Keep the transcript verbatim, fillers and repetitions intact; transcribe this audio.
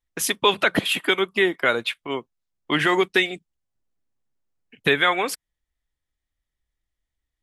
Esse povo tá criticando o quê, cara? Tipo, o jogo tem. Teve algumas